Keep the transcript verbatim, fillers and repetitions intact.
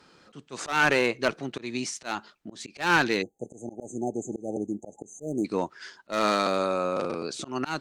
tutto fare dal punto di vista musicale, perché sono quasi nate sulle tavole di un palcoscenico, uh, sono nate